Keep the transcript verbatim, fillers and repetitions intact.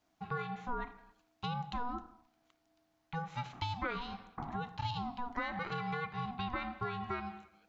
point four into two hundred fifty by root three into gamma m naught will be one point one.